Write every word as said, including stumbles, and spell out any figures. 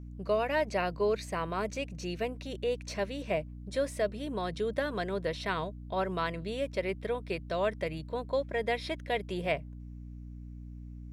गौड़ा जागोर सामाजिक जीवन की एक छवि है जो सभी मौजूदा मनोदशाओं और मानवीय चरित्रों के तौर तरीकों को प्रदर्शित करती है।